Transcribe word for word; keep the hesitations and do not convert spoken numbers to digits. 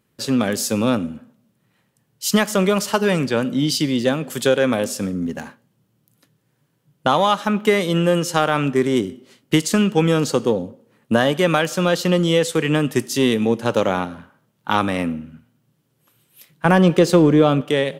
하신 말씀은 신약성경 사도행전 이십이 장 구 절의 말씀입니다. 나와 함께 있는 사람들이 빛은 보면서도 나에게 말씀하시는 이의 소리는 듣지 못하더라. 아멘. 하나님께서 우리와 함께